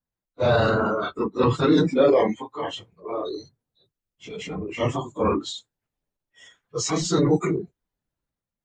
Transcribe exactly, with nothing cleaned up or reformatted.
آه، طب طب خلينا نتلاقى على مفكر عشان بقى ايه، مش عشان مش عارف اخد قرار لسه. بس حاسس ان ممكن